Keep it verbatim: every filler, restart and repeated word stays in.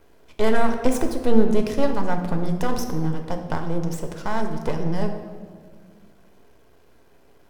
Et alors, est-ce que tu peux nous décrire dans un premier temps, parce qu'on n'arrête pas de parler de cette race, du Terre-Neuve,